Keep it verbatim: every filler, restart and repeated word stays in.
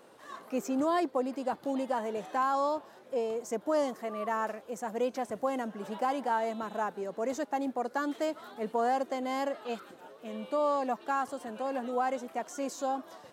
que si no hay políticas públicas del Estado, eh, se pueden generar esas brechas, se pueden amplificar y cada vez más rápido. Por eso es tan importante el poder tener este, en todos los casos, en todos los lugares, este acceso